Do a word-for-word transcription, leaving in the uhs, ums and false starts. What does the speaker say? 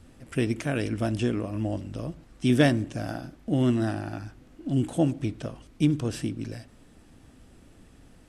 Predicare il Vangelo al mondo diventa una, un compito impossibile.